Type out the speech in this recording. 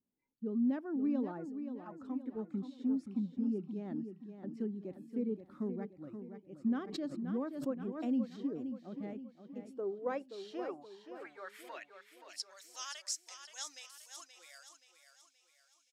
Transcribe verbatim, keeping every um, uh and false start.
You'll never You'll realize, never realize how comfortable can shoes can be again until you get fitted correctly. It's not just your foot in any shoe, okay? It's the right shoe for your foot. It's orthotics and well-made footwear